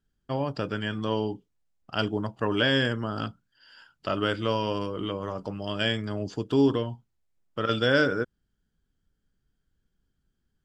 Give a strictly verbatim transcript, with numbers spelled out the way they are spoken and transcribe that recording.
No, está teniendo algunos problemas, tal vez lo, lo acomoden en un futuro, pero el de,